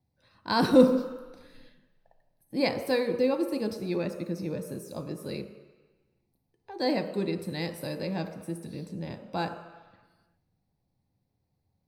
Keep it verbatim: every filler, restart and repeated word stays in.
Um, yeah, so they obviously gone to the U S because U S is obviously, they have good internet, so they have consistent internet, but